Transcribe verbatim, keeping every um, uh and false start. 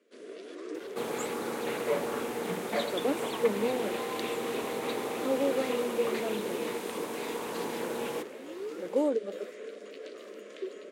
バスクも顔が人間なんだよ。ゴールの時